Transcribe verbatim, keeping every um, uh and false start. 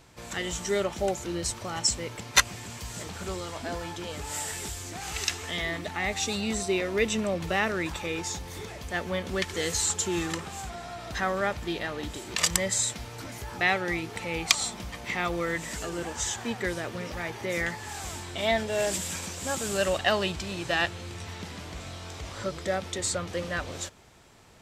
I just drilled a hole through this plastic and put a little L E D in there. And I actually used the original battery case that went with this to power up the L E D. And this battery case powered a little speaker that went right there, and uh, another little L E D that hooked up to something that was